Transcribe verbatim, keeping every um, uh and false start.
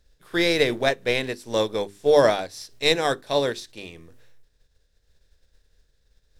create a Wet Bandits logo for us in our color scheme.